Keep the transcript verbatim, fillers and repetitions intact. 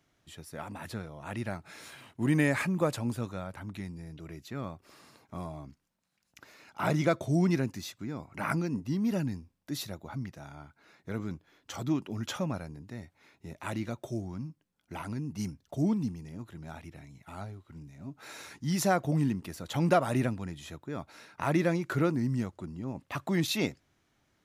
주셨어요. 아, 맞아요. 아리랑. 우리네 한과 정서가 담겨있는 노래죠. 어, 아리가 고운이란 뜻이고요. 랑은 님이라는 뜻이라고 합니다. 여러분, 저도 오늘 처음 알았는데, 예, 아리가 고운, 랑은 님, 고운님이네요. 그러면 아리랑이. 아유, 그렇네요. 이사공일 님께서 정답 아리랑 보내주셨고요. 아리랑이 그런 의미였군요. 박구윤 씨,